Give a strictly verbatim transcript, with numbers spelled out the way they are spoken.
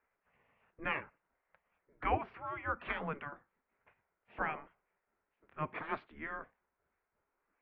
Now, go through your calendar from the past year